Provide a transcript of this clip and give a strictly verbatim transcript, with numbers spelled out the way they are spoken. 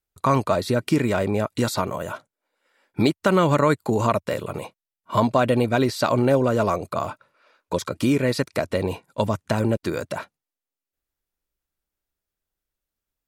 kankaisia kirjaimia ja sanoja. Mittanauha roikkuu harteillani. Hampaideni välissä on neula ja lankaa, koska kiireiset käteni ovat täynnä työtä.